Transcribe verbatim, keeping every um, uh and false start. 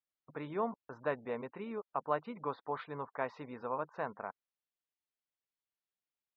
Прием, сдать биометрию, оплатить госпошлину в кассе визового центра.